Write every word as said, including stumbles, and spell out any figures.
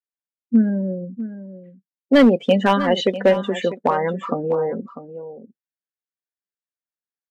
嗯嗯，那你平常还是跟就是华人朋友朋友